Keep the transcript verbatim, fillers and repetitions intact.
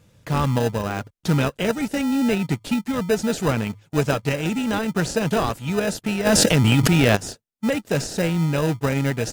Com mobile app to mail everything you need to keep your business running with up to eighty-nine percent off U S P S and U P S. Make the same no-brainer decision.